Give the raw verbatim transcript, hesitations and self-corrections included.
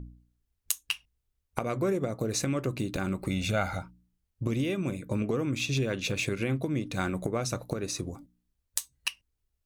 Abagore bakolesa emotoka itaano kwija aha. Buri emwe omugore omushiija yagishashurira enkumi itaano kubaasa kukolesibwa.